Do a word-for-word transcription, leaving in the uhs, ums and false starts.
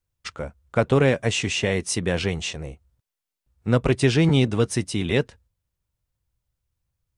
которая ощущает себя женщиной. На протяжении двадцати лет